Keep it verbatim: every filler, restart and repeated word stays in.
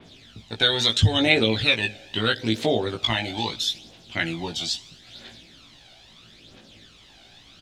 that there was a tornado headed directly for the Piney Woods. Piney Woods is